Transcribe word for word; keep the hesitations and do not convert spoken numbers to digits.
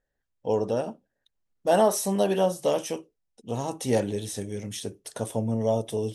orada. Ben aslında biraz daha çok rahat yerleri seviyorum. İşte kafamın rahat ol